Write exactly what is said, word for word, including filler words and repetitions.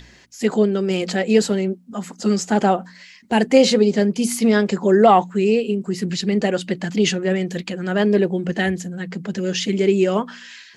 secondo me, cioè io sono, in, sono stata partecipe di tantissimi anche colloqui in cui semplicemente ero spettatrice, ovviamente, perché non avendo le competenze non è che potevo scegliere io,